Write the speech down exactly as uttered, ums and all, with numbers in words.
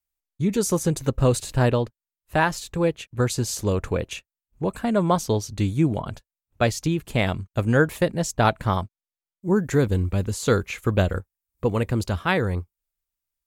You just listened to the post titled, Fast Twitch versus Slow Twitch. What kind of muscles do you want? By Steve Kamb of nerd fitness dot com. We're driven by the search for better, but when it comes to hiring,